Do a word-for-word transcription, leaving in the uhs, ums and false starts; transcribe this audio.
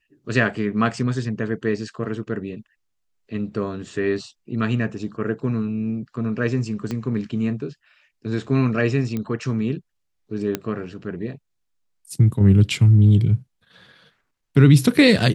O sea, que máximo sesenta F P S corre súper bien. Entonces, imagínate, si corre con un, con un Ryzen cinco cinco mil quinientos, entonces con un Ryzen cinco ocho mil, pues debe correr súper bien. Cinco mil, ocho mil. Pero he visto que hay,